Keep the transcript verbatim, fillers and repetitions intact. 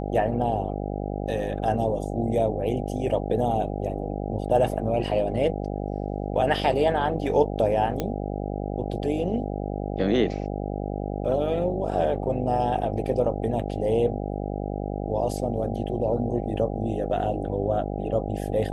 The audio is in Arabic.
يعني أنا آه، أنا وأخويا وعيلتي ربنا يعني مختلف أنواع الحيوانات. وأنا حاليا عندي قطة، يعني قطتين. جميل. آه، وكنا قبل كده ربنا كلاب. وأصلا والدي طول عمره بيربي بقى اللي هو بيربي فراخ